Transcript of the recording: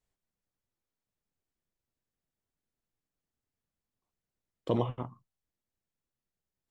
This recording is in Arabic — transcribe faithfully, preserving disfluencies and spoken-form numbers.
طب ما